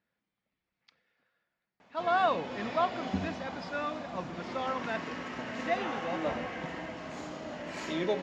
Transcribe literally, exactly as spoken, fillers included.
Hello, and welcome to this episode of the Massaro Method. Today we welcome...